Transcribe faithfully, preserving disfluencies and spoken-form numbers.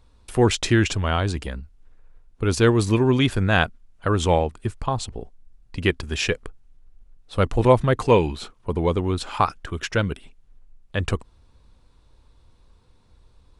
forced tears to my eyes again, but as there was little relief in that, I resolved, if possible, to get to the ship. So I pulled off my clothes, for the weather was hot to extremity, and took